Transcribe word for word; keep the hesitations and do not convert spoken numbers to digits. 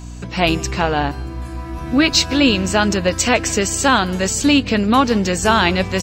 The paint color, which gleams under the Texas sun, the sleek and modern design of the